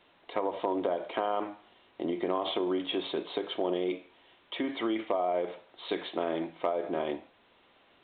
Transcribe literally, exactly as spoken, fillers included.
telephone dot com, and you can also reach us at six one eight, two three five, six nine five nine.